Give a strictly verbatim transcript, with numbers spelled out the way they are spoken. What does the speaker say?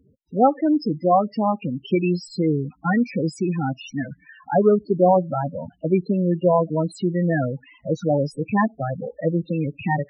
Welcome to Dog Talk and Kitties Too. I'm Tracy Hotchner. I wrote the Dog Bible, Everything Your Dog Wants You to Know, as well as the Cat Bible, Everything Your Cat